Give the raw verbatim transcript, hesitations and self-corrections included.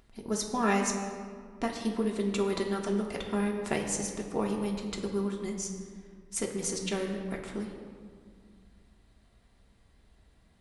It was wise that he would have enjoyed another look at home faces before he went into the wilderness, said Missus Joe regretfully.